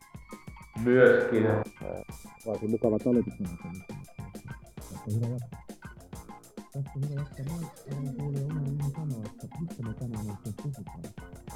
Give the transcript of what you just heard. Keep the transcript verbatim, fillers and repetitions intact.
Myöskin. Varsin mukavat aloitussanat. Tässä on hyvä jatkaa. Tässä on hyvä jatkaa. Mä olen kuullut oman nimen sanoa, että mistä me tänään oikein puhutaan.